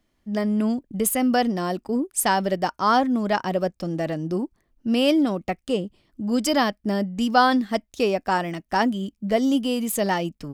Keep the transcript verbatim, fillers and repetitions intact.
ನನ್ನು ಡಿಸೆಂಬರ್ ನಾಲ್ಕು, ಸಾವಿರದ ಆರುನೂರ ಅರವತ್ತೊಂದರಂದು ಮೇಲ್ನೋಟಕ್ಕೆ ಗುಜರಾತ್‌ನ ದಿವಾನ್ ಹತ್ಯೆಯ ಕಾರಣಕ್ಕಾಗಿ ಗಲ್ಲಿಗೇರಿಸಲಾಯಿತು.